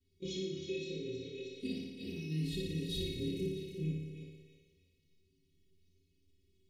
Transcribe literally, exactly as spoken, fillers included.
Ja, ja, nee, zeker, zeker weten. Ja.